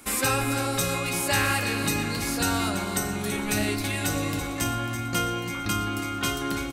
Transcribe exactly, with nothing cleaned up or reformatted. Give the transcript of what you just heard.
Summer, we sat in the sun, we raised you.